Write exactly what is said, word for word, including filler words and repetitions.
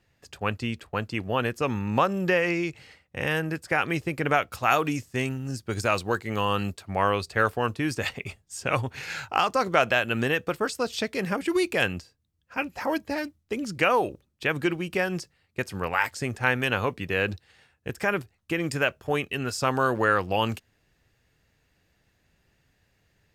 twenty twenty-one. It's a Monday, and it's got me thinking about cloudy things because I was working on tomorrow's Terraform Tuesday. So I'll talk about that in a minute. But first, let's check in. How was your weekend? How, how did things go? Did you have a good weekend? Get some relaxing time in? I hope you did. It's kind of getting to that point in the summer where lawn